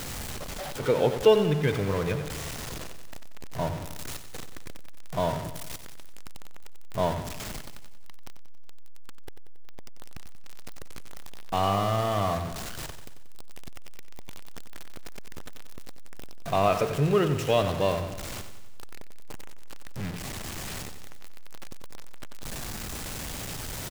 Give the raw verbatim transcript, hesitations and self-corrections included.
약간 어떤 느낌의 동물원이야? 어. 어. 어. 아. 아, 약간 동물을 좀 좋아하나봐. 음.